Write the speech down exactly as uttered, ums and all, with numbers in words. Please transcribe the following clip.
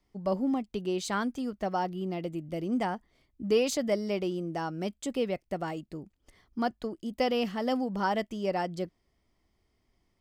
ಬಹುಮಟ್ಟಿಗೆ ಶಾಂತಿಯುತವಾಗಿ ನಡೆದಿದ್ದರಿಂದ ದೇಶದೆಲ್ಲೆಡೆಯಿಂದ ಮೆಚ್ಚುಗೆ ವ್ಯಕ್ತವಾಯಿತು ಮತ್ತು ಇತರೆ ಹಲವು ಭಾರತೀಯ ರಾಜ್ಯಗಳು